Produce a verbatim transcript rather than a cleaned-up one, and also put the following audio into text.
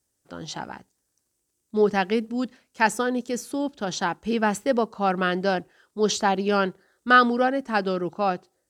شود. معتقد بود کسانی که صبح تا شب پیوسته با کارمندان، مشتریان، ماموران تدارکات،